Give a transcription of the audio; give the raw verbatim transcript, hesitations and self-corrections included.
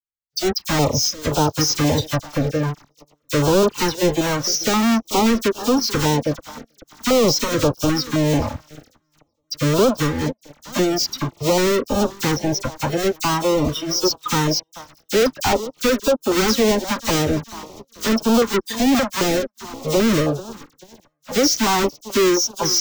Just tell about the Spaceship Crew. The Lord has revealed some of the cost about it. Here are some of the things we know. To live in it is to grow in the presence of Heavenly Father and Jesus Christ with a perfect resurrected body and to live the kind of life they live. This life is a